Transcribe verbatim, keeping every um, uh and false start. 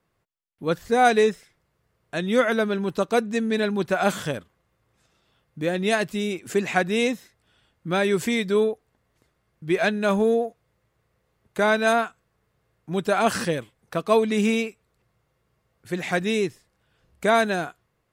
والثالث أن يعلم المتقدم من المتأخر بأن يأتي في الحديث ما يفيد بأنه كان متأخر، كقوله في الحديث: كان